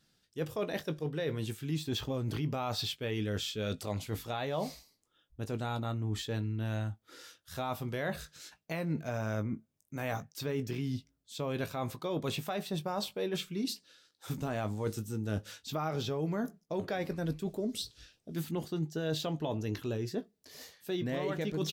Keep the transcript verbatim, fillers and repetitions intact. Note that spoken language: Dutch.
Je hebt gewoon echt een probleem. Want je verliest dus gewoon drie basisspelers uh, transfervrij al. Met Onana, Noes en uh, Gravenberg. En um, nou ja, twee, drie zal je er gaan verkopen. Als je vijf, zes basisspelers verliest, nou ja, wordt het een uh, zware zomer. Ook kijkend naar de toekomst. Heb je vanochtend uh, Sam Planting gelezen? V P Pro nee, artikeltje